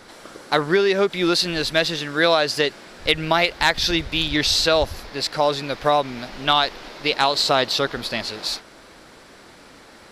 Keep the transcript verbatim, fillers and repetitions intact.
I really hope you listen to this message and realize that it might actually be yourself that's causing the problem, not the outside circumstances.